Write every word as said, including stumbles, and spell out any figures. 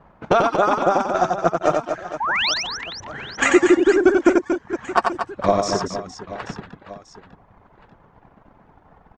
Awesome, awesome, awesome, awesome.